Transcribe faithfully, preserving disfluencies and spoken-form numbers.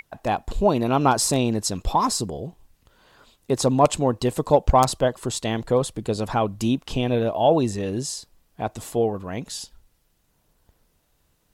at that point, and I'm not saying it's impossible. It's a much more difficult prospect for Stamkos because of how deep Canada always is at the forward ranks.